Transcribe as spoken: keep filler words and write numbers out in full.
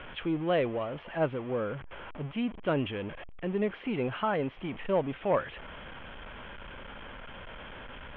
which we lay was, as it were, a deep dungeon, and an exceeding high and steep hill before it.